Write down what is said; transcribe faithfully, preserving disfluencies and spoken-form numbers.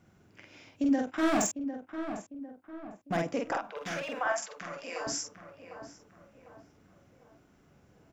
In the past, in the past, in the past, might take up to three months to produce.